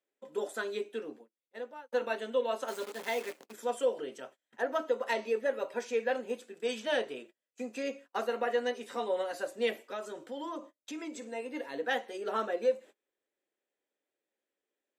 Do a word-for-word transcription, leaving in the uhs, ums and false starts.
doxsan yeddi rubl. Yəni bu Azərbaycanda olası Azərbaycan həqiqətən iflasa uğrayacaq. Əlbəttə bu Əliyevlər və Paşayevlərin heç bir vecinə deyil. Çünki Azərbaycandan ithal olan əsas neft, qazın pulu kimin cibinə gedir? Əlbəttə İlham Əliyev